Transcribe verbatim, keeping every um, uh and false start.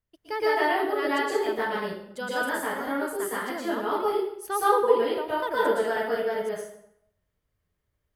ଠିକାଦାରଙ୍କୁ ରାଜନେତାମାନେ ଜନସାଧାରଣଙ୍କୁ ସାହାଯ୍ୟ ନ କରି ସବୁବେଳେ ଟଙ୍କା ରୋଜଗାର କରିବାରେ ବ୍ୟସ୍ତ।